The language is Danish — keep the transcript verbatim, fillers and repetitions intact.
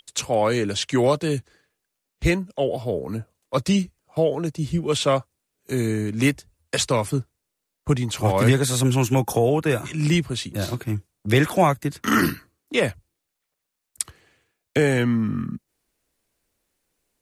trøje eller skjorte hen over hårene. Og de hårene, de hiver så øh, lidt af stoffet på din trøje. Oh, det virker så som sådan små kroge der. Lige præcis. Ja, okay. Velcro-agtigt. Ja. Øhm,